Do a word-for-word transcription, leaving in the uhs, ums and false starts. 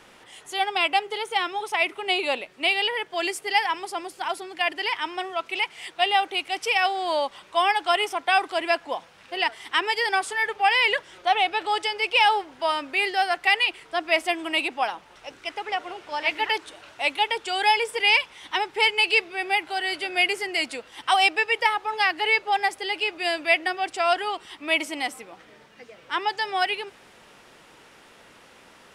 से जन मैडम थे से आमको साइड को नहीं गले नहीं गले पुलिस थे आम समस्त आउ समस्त काटिदेले आम मान रखिले कहले आ ठीक अच्छे आउ कौन कर सट आउट करवा कह है आम जो नर्सरी पलैलु तब एवं कहते कि आउ बिल दवा दरकार नहीं तुम पेसेंट को लेकिन पलाओ एगारटा चौरालीस आम फिर नहीं पेमेंट कर मेडिसिन देचु आबे भी तो आप आगे भी फोन आसला कि बेड नंबर छः रु मेडिसिन आसो आम तो मरिक